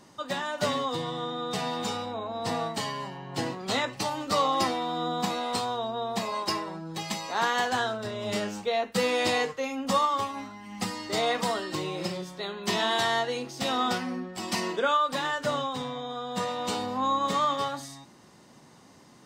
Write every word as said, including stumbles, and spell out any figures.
Me pongo cada vez que te tengo, te volviste mi adicción, drogados.